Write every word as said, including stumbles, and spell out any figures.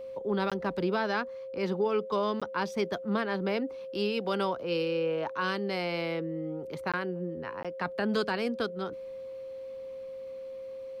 una banca privada, es WorldCom Asset Management, y bueno, eh, han, eh, están captando talento, ¿no?